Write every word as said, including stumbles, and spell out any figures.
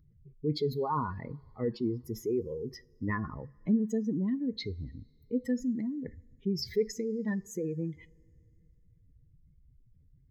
which is why Archie is disabled now, and it doesn't matter to him. It doesn't matter. He's fixated on saving